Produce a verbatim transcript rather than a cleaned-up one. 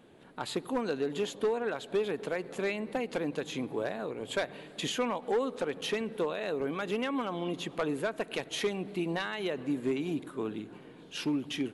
A seconda del gestore la spesa è tra i trenta e i trentacinque euro, cioè ci sono oltre cento euro. Immaginiamo una municipalizzata che ha centinaia di veicoli sul circuito.